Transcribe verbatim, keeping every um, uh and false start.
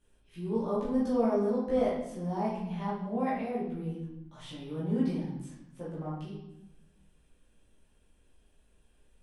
If you will open the door a little bit so that I can have more air to breathe, I'll show you a new dance," said the monkey.